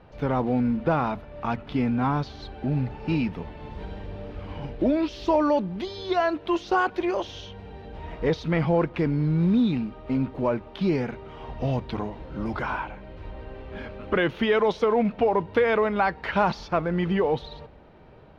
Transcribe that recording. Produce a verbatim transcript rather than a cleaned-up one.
bondad a quien has ungido. Un solo día en tus atrios es mejor que mil en cualquier otro lugar. Prefiero ser un portero en la casa de mi Dios